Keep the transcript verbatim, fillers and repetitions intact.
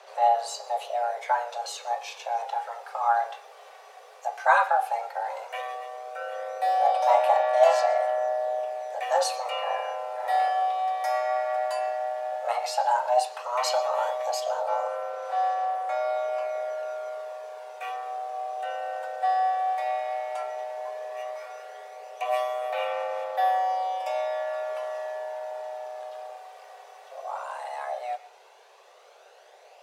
is if you were trying to switch to a different chord, the proper fingering would make it easy, but this finger makes it at least possible at this level.